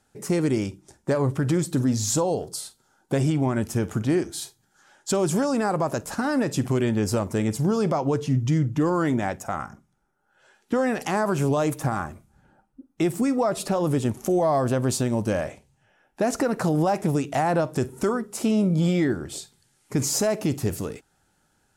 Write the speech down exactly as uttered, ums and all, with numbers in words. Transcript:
activity that would produce the results that he wanted to produce. So it's really not about the time that you put into something. It's really about what you do during that time. During an average lifetime, if we watch television four hours every single day, that's going to collectively add up to thirteen years consecutively.